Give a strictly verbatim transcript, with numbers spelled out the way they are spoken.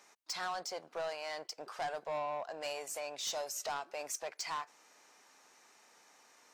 talented, brilliant, incredible, amazing, show-stopping, spectacular.